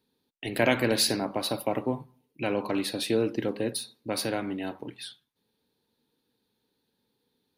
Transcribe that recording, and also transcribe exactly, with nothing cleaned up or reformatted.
Encara que l'escena passa a Fargo, la localització del tiroteig va ser a Minneapolis.